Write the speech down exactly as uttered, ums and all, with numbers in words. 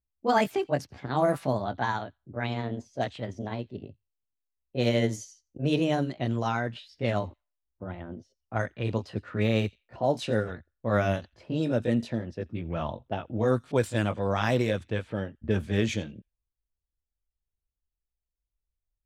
Well, I think what's powerful about brands such as Nike is medium and large scale brands are able to create culture or a team of interns, if you will, that work within a variety of different divisions